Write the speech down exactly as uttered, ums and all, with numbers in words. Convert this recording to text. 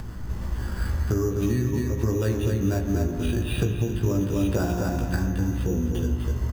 The review of related magnets is simple to understand and informative.